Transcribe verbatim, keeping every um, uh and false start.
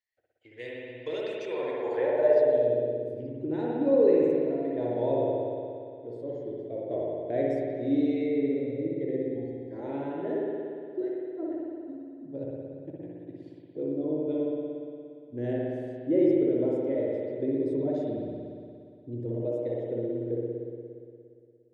E vem um bando de homem correr atrás de mim, na violência para pegar a bola, eu só chuto, falo, ó, pega isso aqui, não vim querendo buscar, né? Eu não, não, né? E é isso, por exemplo, basquete, tudo bem que eu sou baixinho, então no basquete também nunca